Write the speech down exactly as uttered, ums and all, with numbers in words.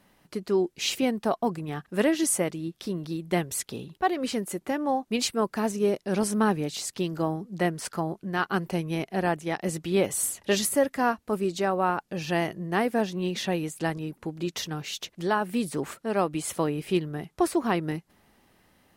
tytuł Święto Ognia w reżyserii Kingi Dębskiej. Parę miesięcy temu mieliśmy okazję rozmawiać z Kingą Dębską na antenie radia S B S. Reżyserka powiedziała, że najważniejsza jest dla niej publiczność. Dla widzów robi swoje filmy. Posłuchajmy.